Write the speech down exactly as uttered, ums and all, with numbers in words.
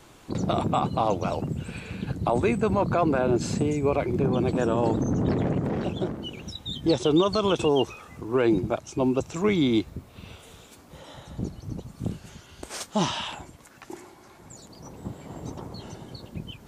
Ah, well, I'll leave the mug on there and see what I can do when I get home. Yet another little ring, that's number three.